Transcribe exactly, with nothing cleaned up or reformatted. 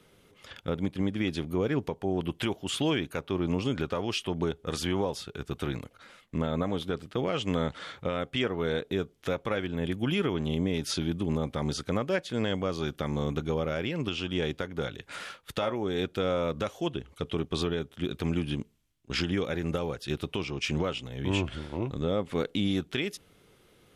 Дмитрий Медведев говорил по поводу трех условий, которые нужны для того, чтобы развивался этот рынок. На, на мой взгляд, это важно. Первое – это правильное регулирование, имеется в виду на, там, и законодательные базы, там, договора аренды жилья и так далее. Второе – это доходы, которые позволяют этим людям жилье арендовать. И это тоже очень важная вещь. Угу. Да? И третье